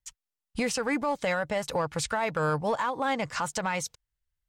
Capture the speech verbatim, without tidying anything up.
Your Cerebral therapist or prescriber will outline a customized